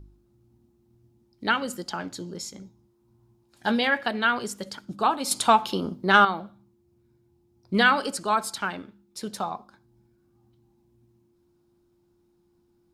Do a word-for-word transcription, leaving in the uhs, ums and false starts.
Now is the time to listen. America, now is the time. God is talking now. Now it's God's time to talk.